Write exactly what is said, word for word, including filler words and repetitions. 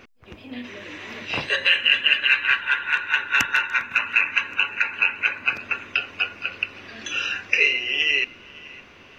อยู่ที่นั่นเลย